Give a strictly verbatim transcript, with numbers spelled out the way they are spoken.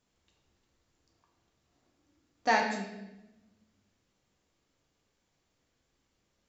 таки